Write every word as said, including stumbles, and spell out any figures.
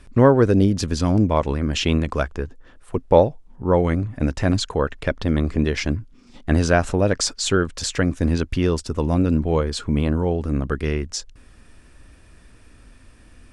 Nor were the needs of his own bodily machine neglected. Football, rowing, and the tennis court kept him in condition, and his athletics served to strengthen his appeals to the London boys whom he enrolled in the brigades.